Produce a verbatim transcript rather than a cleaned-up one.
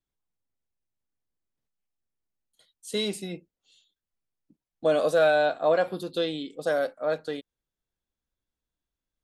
Sí, sí. Bueno, o sea, ahora justo estoy, o sea, ahora estoy